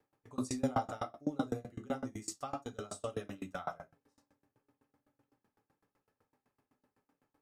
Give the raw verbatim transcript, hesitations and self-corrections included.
è considerata una delle più grandi disfatte della storia militare.